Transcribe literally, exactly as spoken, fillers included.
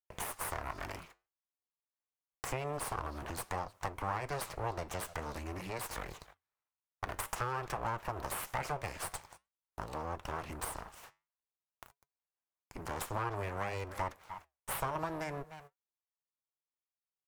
ceremony. King Solomon has built the greatest religious building in history, and it's time to welcome the special guest, the Lord God himself. In verse one we read that Solomon then